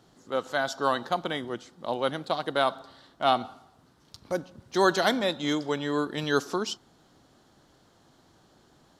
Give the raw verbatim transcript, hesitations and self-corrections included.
a fast-growing company, which I'll let him talk about. Um, but George, I met you when you were in your first